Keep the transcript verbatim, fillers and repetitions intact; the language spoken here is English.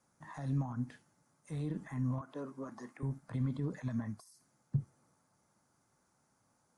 Helmont, air and water were the two primitive elements.